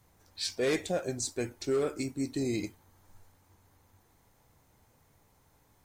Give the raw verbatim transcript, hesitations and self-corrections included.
Später Inspekteur ebd.